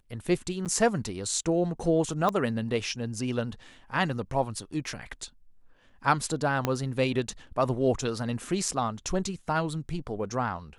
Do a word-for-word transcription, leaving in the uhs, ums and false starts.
In fifteen seventy, a storm caused another inundation in Zeeland and in the province of Utrecht. Amsterdam was invaded by the waters, and in Friesland twenty thousand people were drowned.